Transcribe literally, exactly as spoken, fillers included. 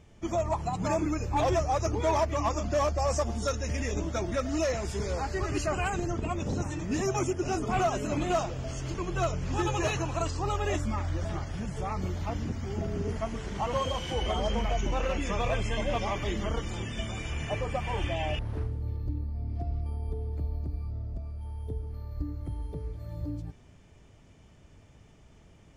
هذا هذا بدو هذا هذا بدو هذا على سبب وزارة الداخلية هذا بدو يا ولا يا سوري عشان مش عارفين انه دعم الخزن ليه مش بتغز على لا كنتوا مدا ولا ما جايكم خلاص ولا ما نسمع يسمع نزع من الحبل وخمس الله فوق برا برا طبعا في برا هذا فوق